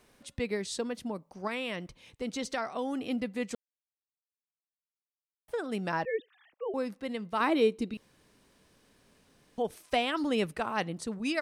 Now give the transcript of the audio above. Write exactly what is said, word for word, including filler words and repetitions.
much bigger, so much more grand than just our own individual. Definitely matters. We've been invited to be a whole family of God, and so we are